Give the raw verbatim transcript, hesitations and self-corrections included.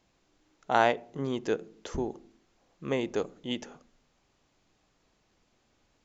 I need to make it.